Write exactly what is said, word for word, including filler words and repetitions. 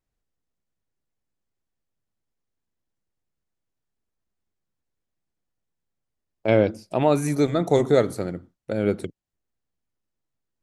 Evet. Ama Aziz Yıldırım'dan korkuyorlardı sanırım. Ben öyle hatırlıyorum.